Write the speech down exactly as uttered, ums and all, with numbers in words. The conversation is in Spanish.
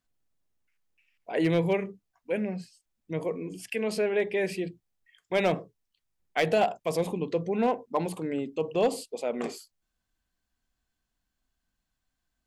Ay, mejor, bueno, mejor, es que no sabré qué decir. Bueno, ahorita pasamos con tu top uno, vamos con mi top dos, o sea, mis